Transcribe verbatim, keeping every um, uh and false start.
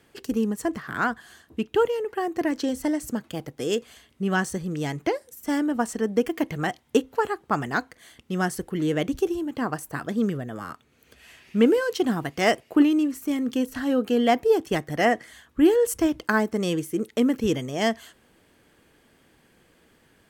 කිරීම සඳහා වික්ටෝරියානු ප්‍රාන්ත රජයේ සැලැස්මක් යටතේ නිවාස හිමියන්ට සෑම වසර දෙකකටම එක්වරක් පමණක් නිවාස කුලිය වැඩි කිරීමට අවස්ථාව හිමිවනවා. මෙම යෝජනාවට කුලී නිවසයන්ගේ සහයෝගය ලැබී ඇති අතර රියල් ස්ටේට් ආයතනය විසින් එම තීරණය